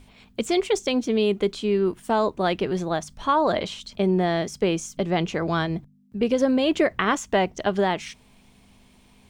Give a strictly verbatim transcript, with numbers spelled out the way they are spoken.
It's interesting to me that you felt like it was less polished in the space adventure one, because a major aspect of that sh-